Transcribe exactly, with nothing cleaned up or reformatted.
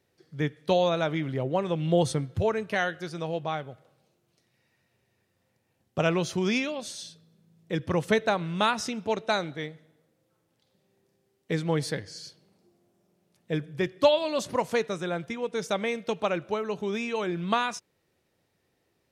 de toda la Biblia. One of the most important characters in the whole Bible. Para los judíos, el profeta más importante es Moisés. El, de todos los profetas del Antiguo Testamento, para el pueblo judío, el más